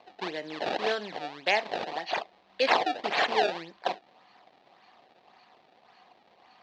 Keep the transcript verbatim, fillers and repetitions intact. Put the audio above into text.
i d'emissions inverses és suficient